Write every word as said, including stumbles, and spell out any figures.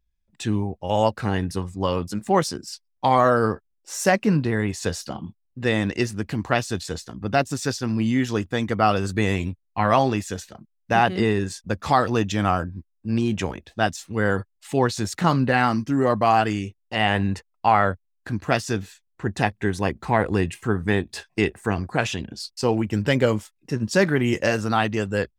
to all kinds of loads and forces. Our secondary system then is the compressive system, but that's the system we usually think about as being our only system. That mm-hmm. is the cartilage in our knee joint. That's where forces come down through our body, and our compressive protectors like cartilage prevent it from crushing us. So we can think of tensegrity as an idea that